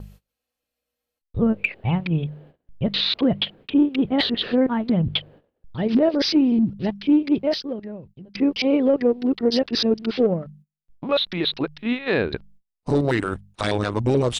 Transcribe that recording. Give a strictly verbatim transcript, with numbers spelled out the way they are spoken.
Look, Annie. It's split. T V S is her ident. I've never seen that T V S logo in the two K logo bloopers episode before. Must be a split T V S. Oh waiter, I'll have a bowl of